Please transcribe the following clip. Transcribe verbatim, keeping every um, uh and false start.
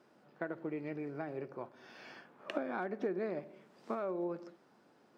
கடக்கூடிய நிலையில் தான் இருக்கும். அடுத்தது இப்போ